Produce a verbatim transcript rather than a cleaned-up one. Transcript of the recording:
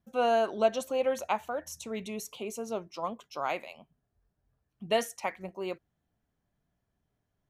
the legislators' efforts to reduce cases of drunk driving. This technically